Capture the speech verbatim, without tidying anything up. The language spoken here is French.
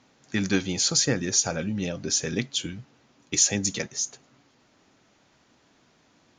Il devient socialiste à la lumière de ses lectures et syndicaliste.